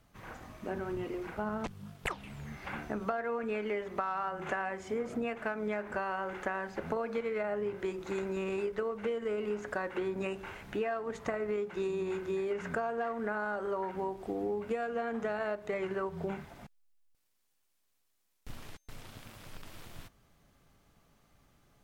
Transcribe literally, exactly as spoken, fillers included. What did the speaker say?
Баронелис Балтас, Баронелис Балтас, из снега мне калтас, по деревянной бикини, и добили из кабиней, пья уставе диди, скала на ловоку, геланда пейлоку.